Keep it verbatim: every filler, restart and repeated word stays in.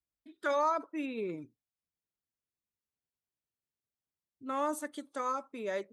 Que top! Nossa, que top! Aí